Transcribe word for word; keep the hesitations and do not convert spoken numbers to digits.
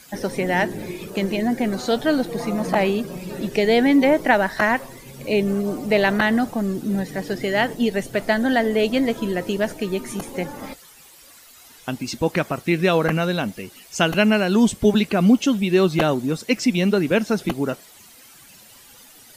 la sociedad, que entiendan que nosotros los pusimos ahí y que deben de trabajar en, de la mano con nuestra sociedad y respetando las leyes legislativas que ya existen. Anticipó que a partir de ahora en adelante saldrán a la luz pública muchos videos y audios exhibiendo a diversas figuras